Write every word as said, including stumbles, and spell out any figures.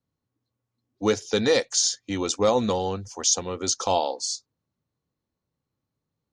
With the Knicks, he was well known for some of his calls.